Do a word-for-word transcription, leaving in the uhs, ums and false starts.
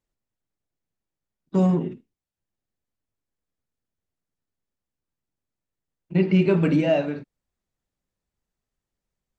तो नहीं, ठीक है, बढ़िया है फिर।